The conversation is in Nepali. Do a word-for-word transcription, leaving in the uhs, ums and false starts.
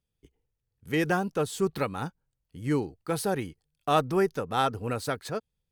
वेदान्त सूत्रमा यो कसरी अद्वैतवाद हुन सक्छ?